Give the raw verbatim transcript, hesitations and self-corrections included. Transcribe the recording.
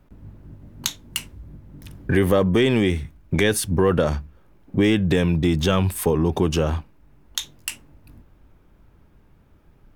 River Benue get brother wey dem dey jam for Lokoja.